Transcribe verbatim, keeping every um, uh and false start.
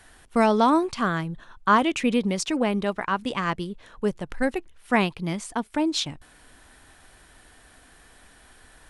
For a long time, Ida treated Mister Wendover of the Abbey with the perfect frankness of friendship.